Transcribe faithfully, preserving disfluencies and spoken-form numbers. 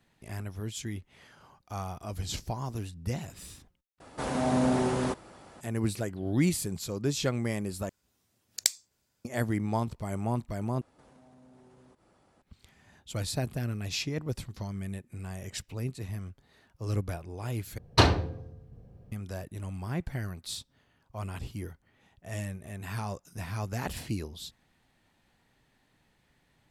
anniversary uh, of his father's death. And it was like recent. So this young man is like every month by month by month. So I sat down and I shared with him for a minute, and I explained to him a little about life. Him that, you know, my parents are not here, and, and how how that feels.